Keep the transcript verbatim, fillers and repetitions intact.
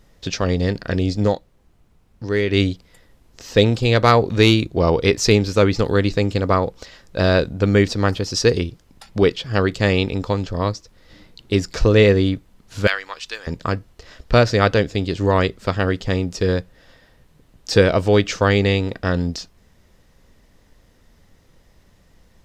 to training, and he's not really thinking about the, well, it seems as though he's not really thinking about uh, the move to Manchester City, which Harry Kane, in contrast, is clearly very much doing. I personally, I don't think it's right for Harry Kane to to avoid training and